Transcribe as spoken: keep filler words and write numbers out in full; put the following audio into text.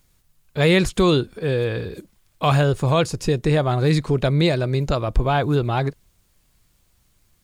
reelt stod øh, og havde forholdt sig til, at det her var en risiko, der mere eller mindre var på vej ud af markedet.